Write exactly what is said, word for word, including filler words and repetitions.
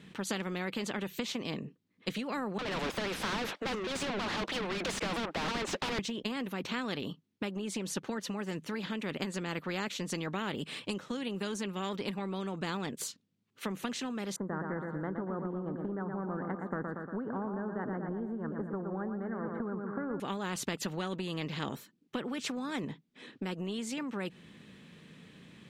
percent of Americans are deficient in. If you are a woman over thirty-five, magnesium will help you rediscover balance, energy, and vitality. Magnesium supports more than three hundred enzymatic reactions in your body, including those involved in hormonal balance. From functional medicine doctors to mental well-being and female hormone experts, we all know that magnesium is the one mineral to improve all aspects of well-being and health. But which one? Magnesium break